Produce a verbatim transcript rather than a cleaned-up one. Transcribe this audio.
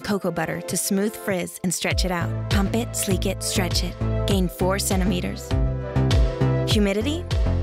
cocoa butter to smooth frizz and stretch it out. Pump it, sleek it, stretch it. Gain four centimeters. Humidity?